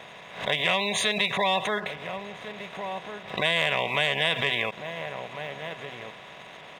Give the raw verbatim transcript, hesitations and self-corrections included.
A young Cindy Crawford. A young Cindy Crawford. Man, oh man, that video. Man, oh man, that video.